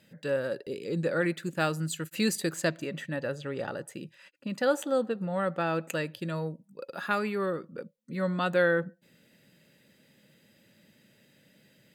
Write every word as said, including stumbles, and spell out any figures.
the, in the early two thousands, refused to accept the internet as a reality. Can you tell us a little bit more about, like, you know, how your your mother